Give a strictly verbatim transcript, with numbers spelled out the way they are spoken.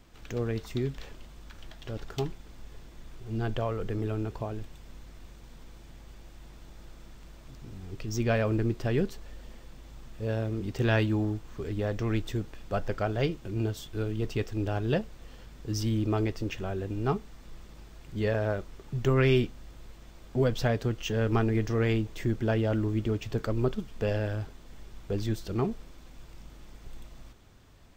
ዶሬቲዩብ ዶት ኮም እና ዳውንሎድ የሚለውን ነካዋለን። ኦኬ እዚህ ጋር ያው እንደሚታዩት የተለያዩ የዶሬቲዩብ በአጠቃላይ እነሱ የት የት እንዳለ እዚህ ማግኘት እንችላለንና የዶሬ ዌብሳይቶች ማነው የዶሬቲዩብ ላይ ያሉ ቪዲዮዎች የተቀመጡት በ በዚህ ውስጥ ነው።